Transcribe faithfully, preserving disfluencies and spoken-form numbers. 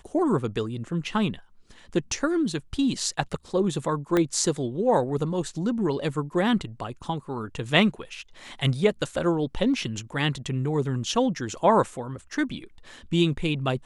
quarter of a billion from China. The terms of peace at the close of our great Civil War were the most liberal ever granted by conqueror to vanquished, and yet the federal pensions granted to Northern soldiers are a form of tribute, being paid by